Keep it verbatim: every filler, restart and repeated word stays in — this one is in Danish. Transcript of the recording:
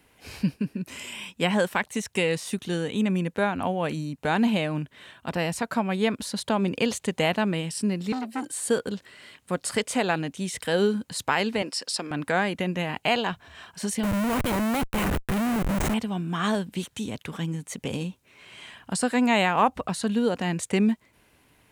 Jeg havde faktisk øh, cyklet en af mine børn over i børnehaven, og da jeg så kommer hjem, så står min ældste datter med sådan en lille hvid seddel, hvor tretallerne de er skrevet spejlvendt, som man gør i den der alder. Og så siger hun, mor, det er med, det var meget vigtigt, at du ringede tilbage. Og så ringer jeg op, og så lyder der en stemme.